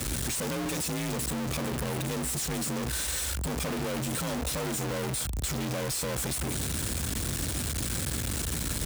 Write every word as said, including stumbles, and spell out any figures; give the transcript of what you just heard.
which they don't get any of from the public road. Again, for this reason, on the public road you can't close the road to relay a surface.